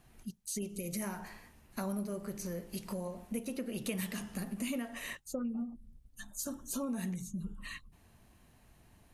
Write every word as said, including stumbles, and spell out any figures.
ついて、じゃあ青の洞窟行こうで結局行けなかったみたいな、そんな、そそうなんですよ。